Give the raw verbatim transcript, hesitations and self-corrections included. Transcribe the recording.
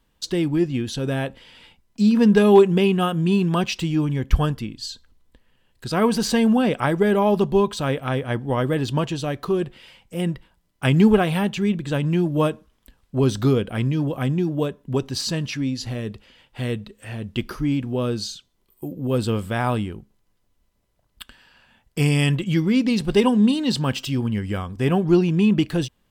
stay with you so that even though it may not mean much to you in your twenties, because I was the same way. I read all the books. I, I, I, well, I read as much as I could, and I knew what I had to read because I knew what was good. I knew I knew what, what the centuries had had had decreed was was of value. And you read these, but they don't mean as much to you when you're young. They don't really mean because